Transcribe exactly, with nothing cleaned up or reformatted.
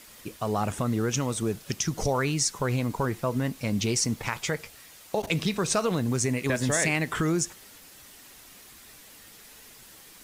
a lot of fun. The original was with the two Coreys, Corey Haim and Corey Feldman, and Jason Patric. Oh, and Kiefer Sutherland was in it. It That's was in right. Santa Cruz.